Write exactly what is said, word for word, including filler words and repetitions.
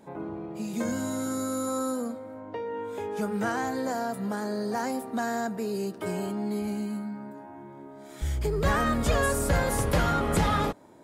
You, you're my love, my life, my beginning. And I'm just so stuck.